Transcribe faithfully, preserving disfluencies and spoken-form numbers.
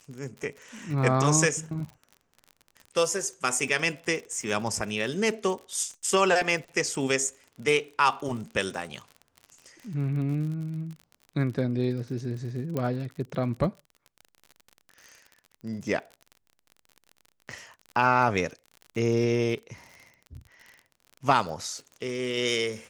Entonces, no. entonces, básicamente, si vamos a nivel neto, solamente subes de a un peldaño. Uh-huh. Entendido, sí, sí, sí, sí. Vaya, qué trampa. Ya. A ver. Eh, vamos. Eh,